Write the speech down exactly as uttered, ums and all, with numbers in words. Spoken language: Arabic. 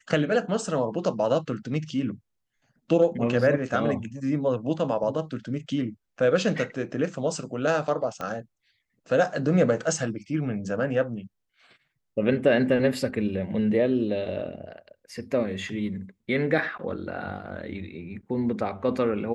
خلي بالك مصر مربوطه ببعضها ب ثلاثمائة كيلو، طرق ما وكباري اللي بالظبط اتعملت اه. جديده دي مربوطه مع بعضها ب ثلاثمائة كيلو، فيا باشا انت ت- تلف مصر كلها في اربع ساعات. فلا الدنيا بقت اسهل بكتير من زمان يا ابني. طب انت انت نفسك المونديال آه، ستة وعشرين ينجح، ولا ي- يكون بتاع قطر اللي